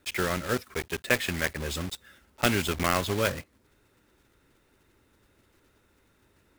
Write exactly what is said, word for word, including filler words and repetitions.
on earthquake detection mechanisms hundreds of miles away.